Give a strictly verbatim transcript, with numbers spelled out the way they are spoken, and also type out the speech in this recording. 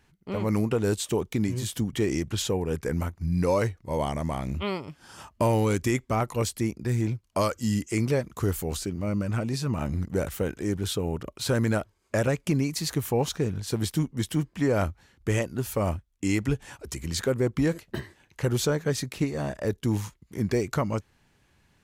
Der mm. var nogen, der lavede et stort genetisk mm. studie af æblesorter i Danmark. Nøj, hvor var der mange. Mm. Og øh, det er ikke bare Gråsten, det hele. Og i England kunne jeg forestille mig, at man har lige så mange, i hvert fald, æblesorter. Så jeg mener, er der ikke genetiske forskelle? Så hvis du, hvis du bliver behandlet for æble, og det kan lige så godt være birk, kan du så ikke risikere, at du en dag kommer